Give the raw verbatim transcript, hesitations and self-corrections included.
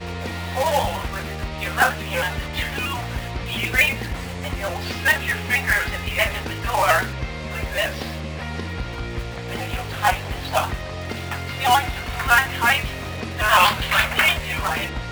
hold your left hand to the screen, and you'll set your fingers at the edge of the door like this. And then you'll tighten this up. Feeling kind of tight? Now, if I need to, I